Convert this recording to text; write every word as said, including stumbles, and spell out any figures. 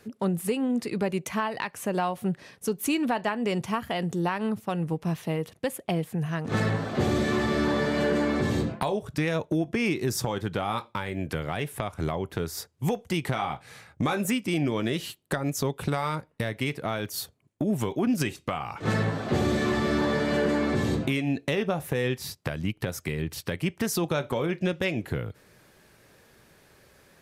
und singend über die Talachse laufen. So ziehen wir dann den Tag entlang von Wupperfeld bis Elfenhang. Auch der O B ist heute da, ein dreifach lautes Wuppdika. Man sieht ihn nur nicht ganz so klar, er geht als Uwe unsichtbar. In Elberfeld, da liegt das Geld, da gibt es sogar goldene Bänke.